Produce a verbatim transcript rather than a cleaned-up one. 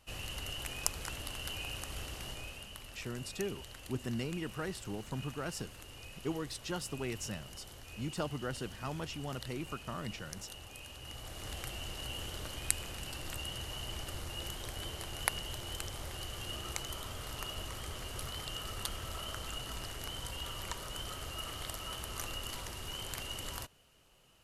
Insurance too, with the Name Your Price tool from Progressive. It works just the way it sounds. You tell Progressive how much you want to pay for car insurance,